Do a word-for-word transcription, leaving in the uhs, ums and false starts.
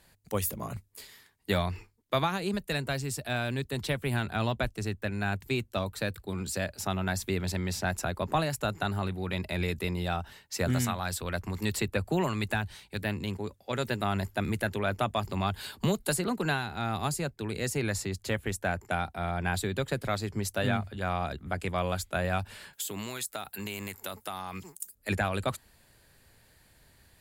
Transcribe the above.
poistamaan. Joo. Mä vähän ihmettelen, tai siis äh, nyt Jeffreyhän äh, lopetti sitten nämä twiittaukset, kun se sanoi näissä viimeisimmissä, että se aikoo paljastaa tämän Hollywoodin eliitin ja sieltä mm. salaisuudet, mutta nyt sitten ei kuulunut mitään, joten niin kuin odotetaan, että mitä tulee tapahtumaan. Mutta silloin, kun nämä äh, asiat tuli esille siis Jeffreystä, että äh, nämä syytökset rasismista ja, mm. ja väkivallasta ja sun muista, niin, niin tota, eli tämä oli kaksi